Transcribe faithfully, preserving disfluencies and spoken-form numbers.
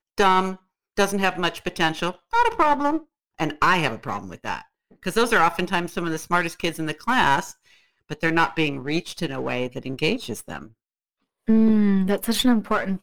dumb, doesn't have much potential, not a problem. And I have a problem with that because those are oftentimes some of the smartest kids in the class, but they're not being reached in a way that engages them. Mm, that's such an important